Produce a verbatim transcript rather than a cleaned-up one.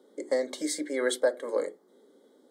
and T C P respectively.